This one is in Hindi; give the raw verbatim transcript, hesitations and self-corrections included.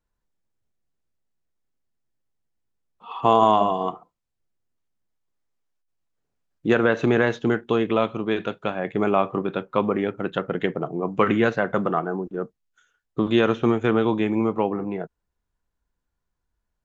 हाँ यार, वैसे मेरा एस्टिमेट तो एक लाख रुपए तक का है कि मैं लाख रुपए तक का बढ़िया खर्चा करके बनाऊंगा। बढ़िया सेटअप बनाना है मुझे अब, क्योंकि यार उसमें फिर मेरे को गेमिंग में प्रॉब्लम नहीं आती।